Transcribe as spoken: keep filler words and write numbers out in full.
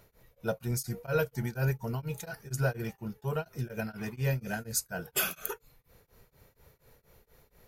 La principal actividad económica es la agricultura y la ganadería en gran escala.